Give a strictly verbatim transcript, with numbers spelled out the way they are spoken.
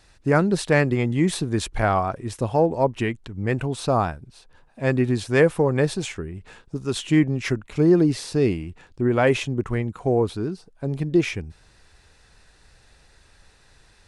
The understanding and use of this power is the whole object of mental science, and it is therefore necessary that the student should clearly see the relation between causes and conditions.